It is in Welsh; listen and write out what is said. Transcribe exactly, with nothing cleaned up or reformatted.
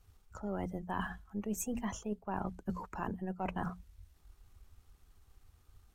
clywed yn dda, ond wyt ti'n gallu gweld y cwpan yn y gornel?